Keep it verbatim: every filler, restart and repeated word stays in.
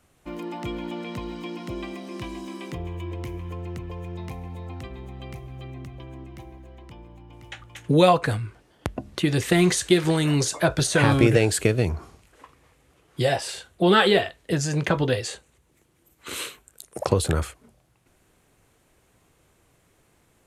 Welcome to the Thanksgivings episode. Happy Thanksgiving. Yes. Well, not yet. It's in a couple days. Close enough.